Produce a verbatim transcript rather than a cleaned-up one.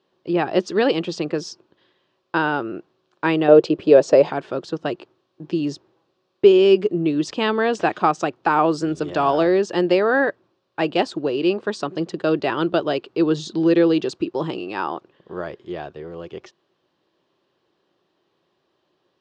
Yeah, it's really interesting because um, I know T P U S A had folks with like these big news cameras that cost like thousands of yeah. dollars, and they were, I guess, waiting for something to go down, but like it was literally just people hanging out. Right. Yeah, they were like. Ex-